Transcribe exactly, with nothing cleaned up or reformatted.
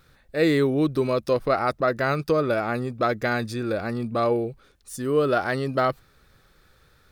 eye wo dometɔ ƒe akpa gãtɔ le anyigba gã dzi le anyigbawo siwo le anyigba